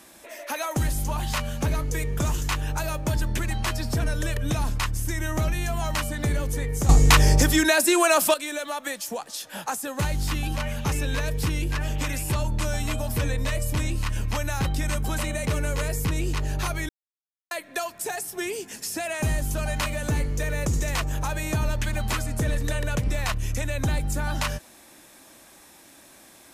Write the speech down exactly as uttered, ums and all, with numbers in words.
I got wristwatch, I got big glock, I got a bunch of pretty bitches tryna lip lock. See the rollie on my wrist and it on TikTok. If you nasty when I fuck you, let my bitch watch. I said right cheek, I said left cheek. Hit it so good, you gon' feel it next week. When I kill a pussy, they gon' arrest me. I be like, don't test me. Say that ass on a nigga like that, that, that. I be all up in the pussy till there's nothing up there. In the nighttime.